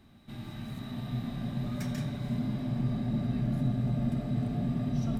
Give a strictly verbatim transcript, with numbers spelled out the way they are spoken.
Щоб